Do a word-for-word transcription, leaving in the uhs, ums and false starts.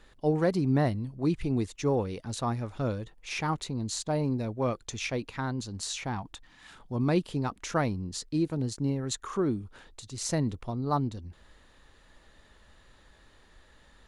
Already men, weeping with joy, as I have heard, shouting and staying their work to shake hands and shout, were making up trains, even as near as Crewe, to descend upon London.